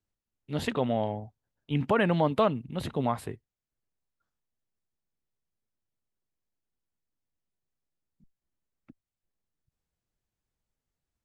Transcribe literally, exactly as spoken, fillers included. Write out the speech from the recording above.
No sé cómo. Imponen un montón. No sé cómo hace.